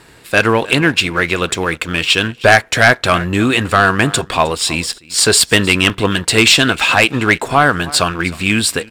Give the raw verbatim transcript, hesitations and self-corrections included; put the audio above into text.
Federal Energy Regulatory Commission backtracked on new environmental policies, suspending implementation of heightened requirements on reviews that